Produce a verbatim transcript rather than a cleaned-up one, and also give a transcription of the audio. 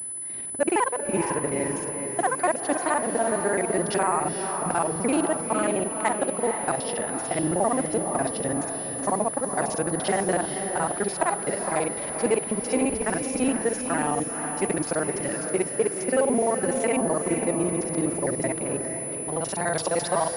The other piece of it is, Democrats just haven't done a very good job about redefining ethical questions and normative questions from a progressive agenda uh, perspective, right? So they continue to kind of cede this ground to conservatives. It's, it's still more of the same work we've been needing to do for a decade. Melissa Harris,